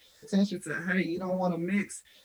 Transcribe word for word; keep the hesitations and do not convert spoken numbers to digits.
attention to, hey, you don't want to mix